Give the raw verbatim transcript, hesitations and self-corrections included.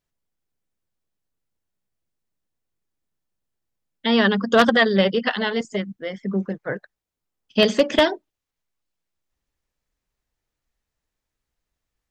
ايوه، انا كنت واخده الديتا اناليسيس في جوجل برضه. هي الفكره.